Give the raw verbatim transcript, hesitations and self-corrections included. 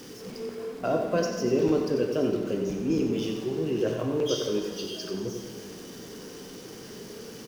abapasiteri b'amatorero atandukanye biyemeje guhurira hamwe bakabivugutira umuti